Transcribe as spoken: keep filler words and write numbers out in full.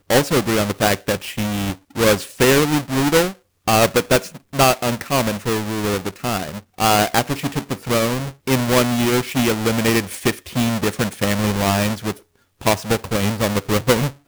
also agree on the fact that she was fairly brutal, uh, but that's not uncommon for a ruler of the time. Uh, after she took the throne, in one year she eliminated fifteen different family lines with possible claims on the throne.